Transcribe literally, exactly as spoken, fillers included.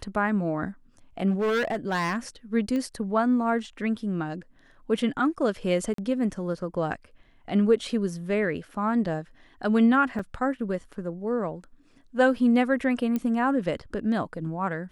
to buy more, and were at last reduced to one large drinking mug, which an uncle of his had given to little Gluck, and which he was very fond of, and would not have parted with for the world, though he never drank anything out of it but milk and water.